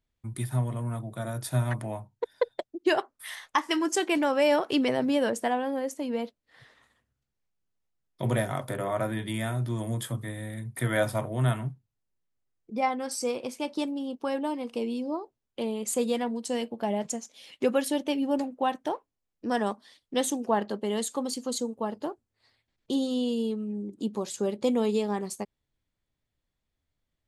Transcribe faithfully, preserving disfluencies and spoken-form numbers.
Empieza a volar una cucaracha, pues Yo hace mucho que no veo y me da miedo estar hablando de esto y ver. hombre, ah, pero ahora de día dudo mucho que, que veas alguna, ¿no? Ya no sé, es que aquí en mi pueblo en el que vivo eh, se llena mucho de cucarachas. Yo por suerte vivo en un cuarto, bueno, no es un cuarto, pero es como si fuese un cuarto y, y por suerte no llegan hasta...